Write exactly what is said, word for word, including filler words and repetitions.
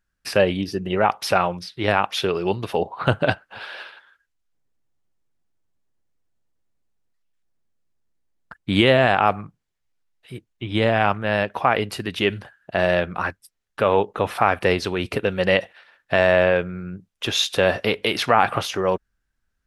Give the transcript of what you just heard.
say using your app sounds, yeah, absolutely wonderful. Yeah, I'm yeah, I'm uh, quite into the gym. Um, I go go five days a week at the minute. Um, just uh, it, it's right across the road.